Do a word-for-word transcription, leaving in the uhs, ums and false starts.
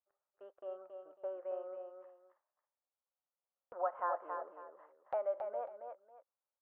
speaking, behaving, what have you, and admit